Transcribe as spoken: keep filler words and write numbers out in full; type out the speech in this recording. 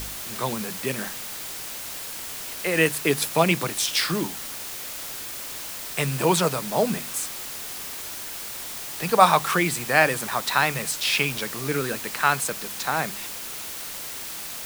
I'm going to dinner. And it's, it's funny, but it's true. And those are the moments. Think about how crazy that is and how time has changed, like literally like the concept of time.